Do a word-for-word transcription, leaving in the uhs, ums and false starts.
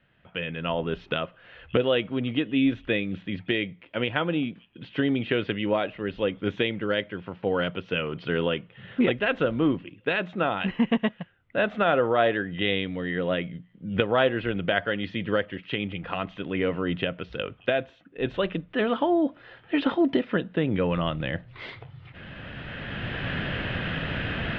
and all this stuff. But like when you get these things, these big, I mean, how many streaming shows have you watched where it's like the same director for four episodes? Or like, yeah. like that's a movie. That's not, that's not a writer game where you're like, the writers are in the background. You see directors changing constantly over each episode. That's, it's like, a, there's a whole, there's a whole different thing going on there.